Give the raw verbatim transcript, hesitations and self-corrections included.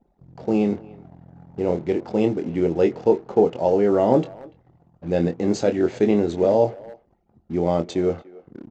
clean, you know, get it clean, but you do a light coat all the way around. And then the inside of your fitting as well, you want to